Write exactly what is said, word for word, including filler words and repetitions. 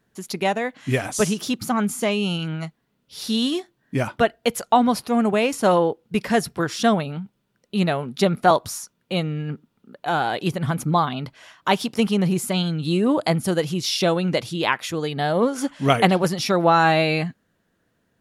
together. Yes. But he keeps on saying he. Yeah. But it's almost thrown away. So because we're showing, you know, Jim Phelps in uh, Ethan Hunt's mind, I keep thinking that he's saying you, and so that he's showing that he actually knows. Right. And I wasn't sure why